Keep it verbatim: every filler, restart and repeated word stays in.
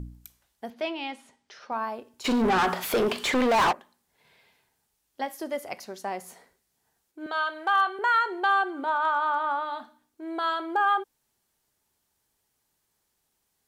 The thing is, try to not think too loud. Let's do this exercise. Ma, ma, ma, ma, ma, ma, ma.